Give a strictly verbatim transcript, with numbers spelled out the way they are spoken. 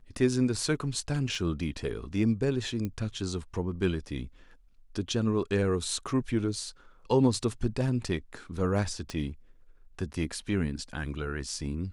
It is in the circumstantial detail, the embellishing touches of probability, the general air of scrupulous, almost of pedantic veracity, that the experienced angler is seen.